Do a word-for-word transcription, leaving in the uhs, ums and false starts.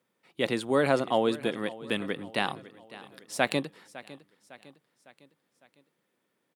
Yet his word hasn't always been, ri- been written down. Second,